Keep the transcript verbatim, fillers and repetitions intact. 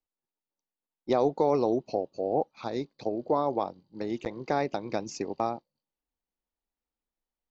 有個老婆婆喺土瓜灣美景街等緊小巴